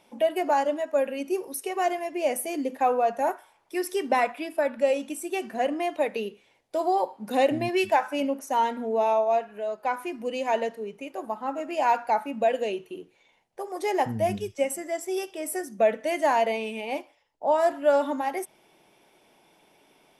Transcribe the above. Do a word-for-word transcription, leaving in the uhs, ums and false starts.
Scooter के बारे में पढ़ रही थी, उसके बारे में भी ऐसे ही लिखा हुआ था कि उसकी बैटरी फट गई, किसी के घर में फटी, तो वो घर में भी काफी नुकसान हुआ और अ, काफी बुरी हालत हुई थी, तो वहां पे भी आग काफी बढ़ गई थी। तो मुझे लगता है कि हम्म। जैसे जैसे ये केसेस बढ़ते जा रहे हैं और अ, हमारे